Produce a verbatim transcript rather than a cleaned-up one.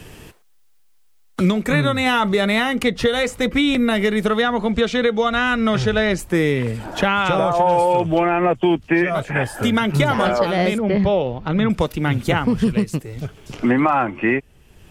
Non credo mm. ne abbia neanche Celeste Pin, che ritroviamo con piacere. Buon anno, Celeste. Ciao. Ciao, Ciao buon anno a tutti. Ciao, ti manchiamo Ciao, almeno un po'. Almeno un po' ti manchiamo, Celeste. Mi manchi?